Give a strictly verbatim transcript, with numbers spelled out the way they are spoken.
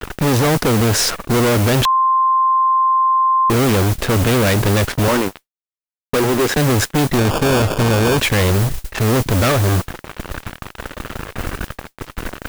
result of this little adventure William till daylight the next morning. When he descended sleepy and cold from the low train and looked about him,